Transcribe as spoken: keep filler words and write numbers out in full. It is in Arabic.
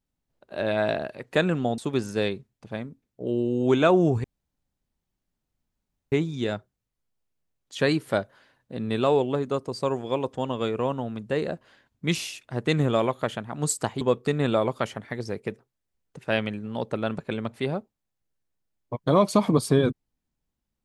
آه، كان المنصوب ازاي، انت فاهم؟ ولو هي شايفة ان لا والله ده تصرف غلط وانا غيرانة ومتضايقة، مش هتنهي العلاقة عشان حاجة، مستحيل تبقى بتنهي العلاقة عشان حاجة زي كده. انت فاهم النقطة اللي انا بكلمك فيها؟ كلامك صح، بس هي